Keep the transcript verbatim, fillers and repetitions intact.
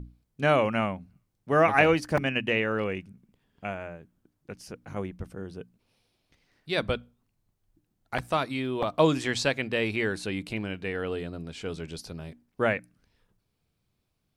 No, no. We're okay. I always come in a day early. Uh, that's how he prefers it. Yeah, but I thought you... Uh, oh, this is your second day here, so you came in a day early, and then the shows are just tonight. Right.